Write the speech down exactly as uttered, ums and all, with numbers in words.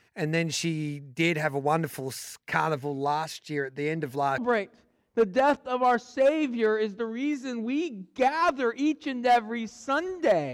And then she did have a wonderful carnival last year at the end of last year. The death of our Savior is the reason we gather each and every Sunday.